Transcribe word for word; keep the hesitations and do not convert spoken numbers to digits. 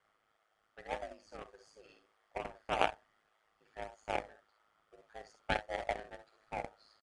Whenever he saw the sea on fire, he fell silent, impressed by their elemental force.